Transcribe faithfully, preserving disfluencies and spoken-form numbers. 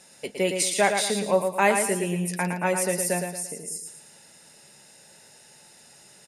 the extraction of isolines and isosurfaces.